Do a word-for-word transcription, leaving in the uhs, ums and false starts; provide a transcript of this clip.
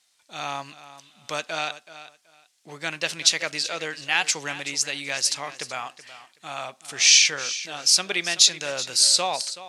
Um, but uh, we're going to definitely check out these other natural remedies that you guys talked about uh, for sure. Uh, somebody mentioned the, the salt.